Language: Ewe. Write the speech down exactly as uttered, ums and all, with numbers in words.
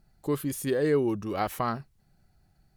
kofi si eye wòɖu afã.